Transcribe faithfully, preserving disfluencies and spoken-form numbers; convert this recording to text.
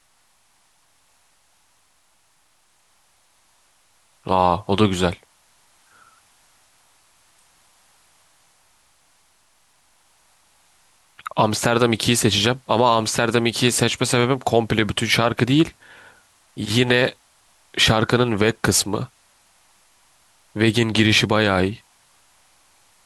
Aa, o da güzel. Amsterdam ikiyi seçeceğim. Ama Amsterdam ikiyi seçme sebebim komple bütün şarkı değil. Yine şarkının Weg kısmı. Weg'in girişi bayağı iyi.